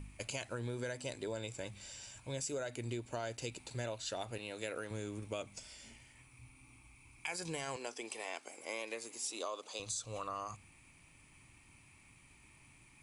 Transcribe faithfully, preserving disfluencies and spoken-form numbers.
I can't remove it. I can't do anything. I'm going to see what I can do. Probably take it to Metal Shop and, you know, get it removed. But as of now, nothing can happen. And as you can see, all the paint's worn off.